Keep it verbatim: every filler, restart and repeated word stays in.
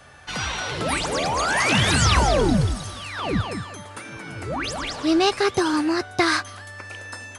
夢かと思った。